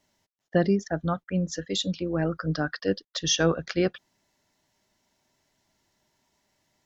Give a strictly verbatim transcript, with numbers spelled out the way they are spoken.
Studies have not been sufficiently well conducted to show a clear